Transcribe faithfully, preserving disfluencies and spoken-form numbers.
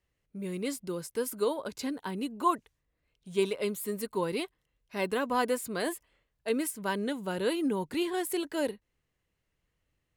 میٲنس دوستس گوٚو أچھن انہ گوٚٹ ییٚلہ أمۍ سٕنٛز کور حیدرآبادس منٛز أمس وننہٕ ورٲے نوکری حٲصل کٔر۔